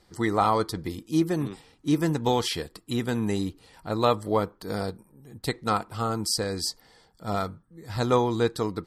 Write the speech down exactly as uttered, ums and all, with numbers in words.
if we allow it to be. Even mm. even the bullshit, even the, I love what uh, Thich Nhat Hanh says, uh, hello, little